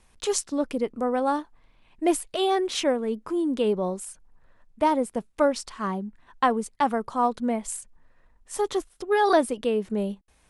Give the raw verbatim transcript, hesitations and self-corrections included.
Just look at it, Marilla. Miss Anne Shirley, Green Gables. That is the first time I was ever called Miss. Such a thrill as it gave me.